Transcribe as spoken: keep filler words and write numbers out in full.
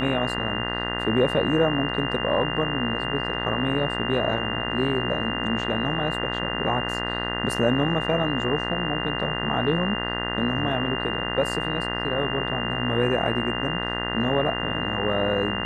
حرامية مثلا في بيئة فقيرة ممكن تبقى أكبر من نسبة الحرامية في بيئة أغنى. ليه؟ لأن مش لأن هم ناس وحشة، بالعكس، بس لأن هم فعلا ظروفهم ممكن تحكم عليهم إن هم يعملوا كده. بس في ناس كتير أوي برضه عندها مبادئ عادي جدا، إن هو لأ، يعني هو